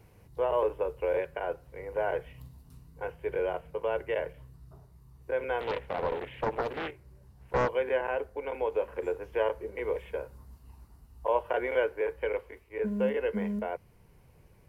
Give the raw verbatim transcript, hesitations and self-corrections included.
و آزادراه قزوین رشت مسیر رفت و برگشت. ضمناً میفرمایید شمالی فاقد هر گونه مداخلات جوی می باشد. آخرین وضعیت ترافیکی سایر محور